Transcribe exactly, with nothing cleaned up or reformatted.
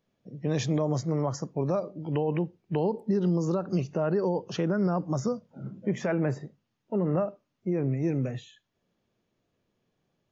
Güneşin doğmasından maksat burada doğduk, doğup bir mızrak miktarı o şeyden ne yapması? Yükselmesi. Bunun da yirmi yirmi beş